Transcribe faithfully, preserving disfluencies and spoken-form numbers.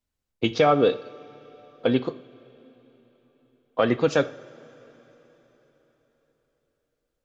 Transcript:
Peki abi Ali, Ko- Ali Koç hak-